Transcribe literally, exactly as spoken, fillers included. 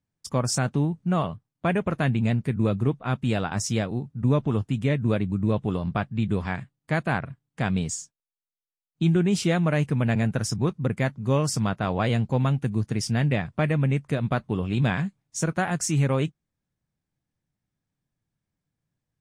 Skor satu nol pada pertandingan kedua grup A Piala Asia U dua puluh tiga dua ribu dua puluh empat di Doha, Qatar, Kamis. Indonesia meraih kemenangan tersebut berkat gol semata wayang Komang Teguh Trisnanda pada menit ke empat puluh lima, serta aksi heroik